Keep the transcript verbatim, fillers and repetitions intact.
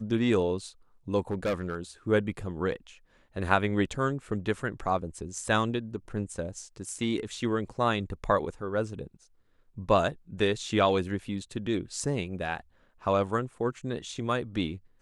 Lurios, local governors who had become rich, and having returned from different provinces, sounded the princess to see if she were inclined to part with her residence. But this she always refused to do, saying that, however unfortunate she might be,